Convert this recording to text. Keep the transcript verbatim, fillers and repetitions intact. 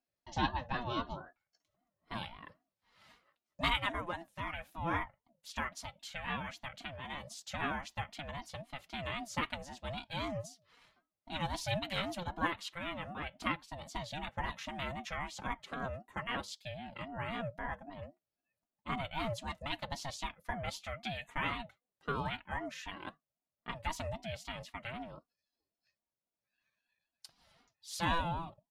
Hell yeah. Minute number one thirty-four starts at two hours, thirteen minutes. two hours, thirteen minutes, and fifty-nine seconds is when it ends. You know, the scene begins with a black screen and white text, and it says unit production managers are Tom Karnowski and Ram Bergman. And it ends with makeup assistant for Mister D. Craig, Polly Earnshaw. I'm guessing the D stands for Daniel. So,